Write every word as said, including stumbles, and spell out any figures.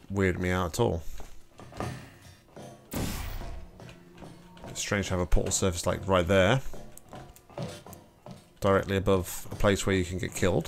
weird me out at all. It's strange to have a portal surface like right there, directly above a place where you can get killed.